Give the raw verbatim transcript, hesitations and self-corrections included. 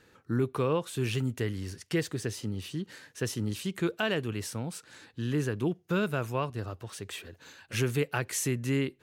le corps se génitalise. Qu'est-ce que ça signifie ? Ça signifie qu'à l'adolescence, les ados peuvent avoir des rapports sexuels. Je vais accéder